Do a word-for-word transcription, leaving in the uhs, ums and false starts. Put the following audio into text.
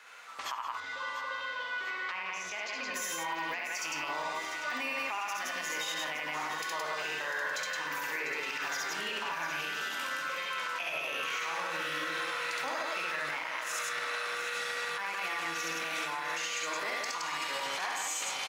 I'm sketching this long rectangle and the approximate position that I want the toilet paper to come through because we are making a Halloween toilet paper mess. I am using a large drill bit on my drill press